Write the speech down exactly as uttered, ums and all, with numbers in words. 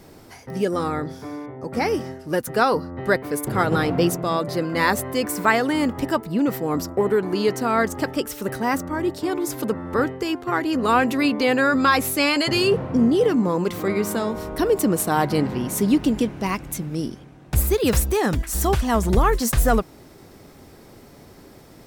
The alarm. Okay, let's go. Breakfast, car line, baseball, gymnastics, violin, pick-up uniforms, order leotards, cupcakes for the class party, candles for the birthday party, laundry, dinner, my sanity. Need a moment for yourself? Come into Massage Envy so you can get back to me. City of STEM, SoCal's largest celebration.